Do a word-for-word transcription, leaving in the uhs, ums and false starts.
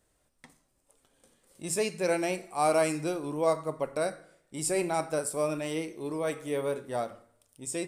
இசைத்திறனை ஆராய்ந்து உருவாக்கப்பட்ட இசை நாத்த சோதனையை உருவாக்கியவர் யார்? இசை